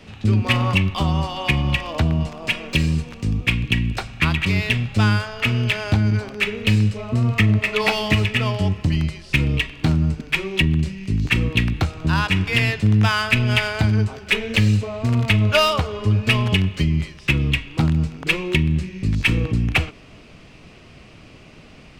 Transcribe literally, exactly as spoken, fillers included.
to my heart. I can't find no, no peace of mind. I can't find no, no peace of mind.